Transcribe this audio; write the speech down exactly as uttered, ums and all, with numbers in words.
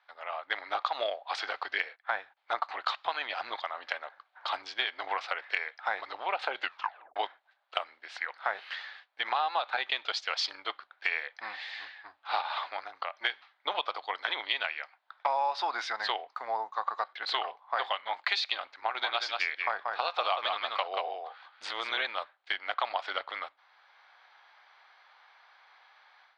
だからでも中も汗だくで、はい、なんかこれカッパの意味あんのかなみたいな感じで登らされて、はい、まあ、登らされて登ったんですよ、はい、でまあまあ体験としてはしんどくて、うんうんうん、はあもうなんかね登ったところ何も見えないやん。ああそうですよね。そう雲がかかってるところ、そう、はい、だからなんか景色なんてまるでなしで、はい、ただただ雨の中をずぶ濡れになって中も汗だくになって